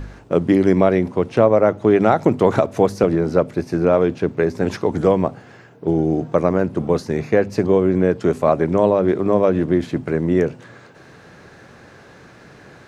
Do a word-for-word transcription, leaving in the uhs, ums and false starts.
bili Marinko Čavara, koji je nakon toga postavljen za predsjedavajućeg predstavničkog doma u parlamentu Bosne i Hercegovine. Tu je Fadil Novavić, bivši premijer